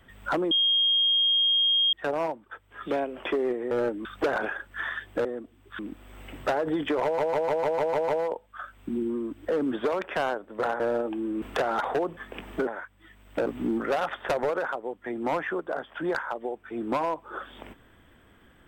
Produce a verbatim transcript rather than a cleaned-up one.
همین ترامپ بله. که در بعضی جاها امضا کرد و تعهد رفت سوار هواپیما شد، از توی هواپیما